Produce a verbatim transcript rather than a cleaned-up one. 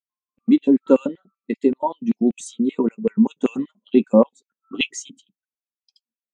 Middleton était membre du groupe signé au label Motown Records, Brick City.